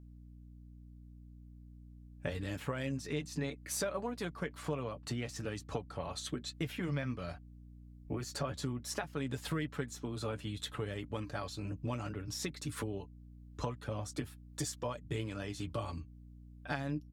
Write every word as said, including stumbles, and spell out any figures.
Hey there, friends, it's Nick. So I want to do a quick follow-up to yesterday's podcast, which, if you remember, was titled Staffily, the three principles I've used to create one thousand one hundred sixty-four podcasts if, despite being a lazy bum. And